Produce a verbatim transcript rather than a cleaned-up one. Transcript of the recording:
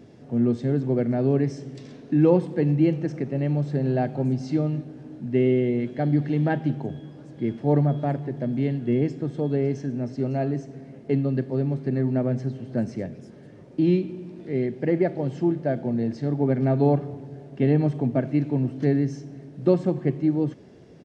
con los señores gobernadores los pendientes que tenemos en la Comisión de Cambio Climático, que forma parte también de estos O D S nacionales, en donde podemos tener un avance sustancial. Y eh, previa consulta con el señor gobernador, queremos compartir con ustedes dos objetivos